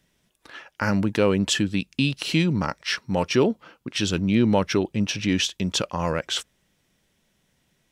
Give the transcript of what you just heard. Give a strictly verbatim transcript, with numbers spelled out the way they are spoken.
And we go into the E Q Match module, which is a new module introduced into R X.